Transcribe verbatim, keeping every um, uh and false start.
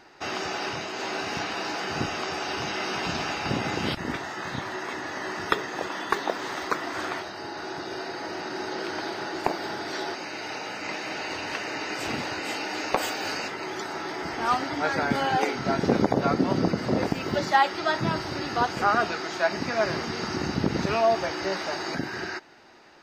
शाहिद की बात है आपसे बड़ी बात। हाँ हाँ बिल्कुल शाहिद के बारे में। चलो बैठते हैं।